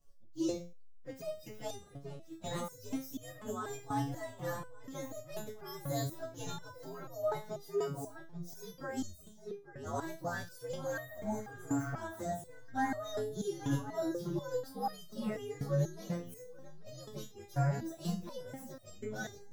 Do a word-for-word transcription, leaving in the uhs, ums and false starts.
Yeah, protect your face, protect your And I suggest you give it a life like hang up, because it made the process of getting affordable life insurance super easy. The Lifeline streamlines the whole business process by allowing you to get quotes for more than twenty carriers with a mix, and you'll pick your terms and payments to fit your budget.